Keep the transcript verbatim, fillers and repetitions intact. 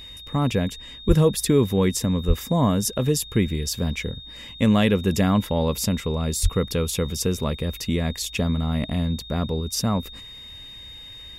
project with hopes to avoid some of the flaws of his previous venture. In light of the downfall of centralized crypto services like F T X, Gemini, and Babel itself,